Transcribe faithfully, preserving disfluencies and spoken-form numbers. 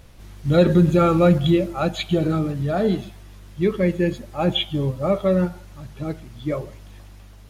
Дарбанзаалакгьы ацәгьарала иааиз, иҟаиҵаз ацәгьоура аҟара аҭак иоуеит.